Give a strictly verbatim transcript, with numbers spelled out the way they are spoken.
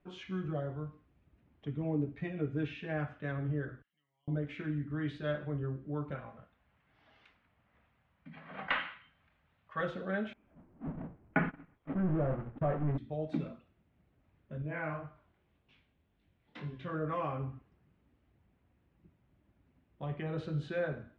screwdriver to go in the pin of this shaft down here. Make sure you grease that when you're working on it. Crescent wrench, screwdriver to tighten these bolts up. And now, when you turn it on, like Edison said,